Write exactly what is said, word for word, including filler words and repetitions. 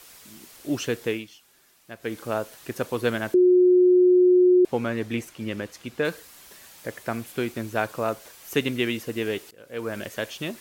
ušetríš. Napríklad, keď sa pozrieme na pomerne blízky nemecký trh, tak tam stojí ten základ sedem deväťdesiatdeväť eur mesačne